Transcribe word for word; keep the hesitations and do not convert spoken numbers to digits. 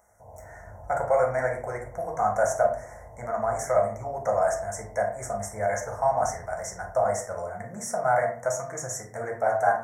Aika paljon meilläkin kuitenkin puhutaan tästä nimenomaan Israelin juutalaisten ja sitten islamistijärjestö Hamasin välisinä taisteluina. Niin missä määrin tässä on kyse sitten ylipäätään